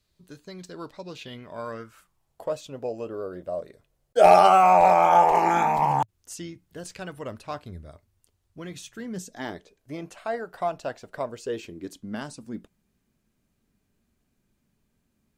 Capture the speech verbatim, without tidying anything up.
the things they were publishing are of questionable literary value. Ah! See, that's kind of what I'm talking about. When extremists act, the entire context of conversation gets massively...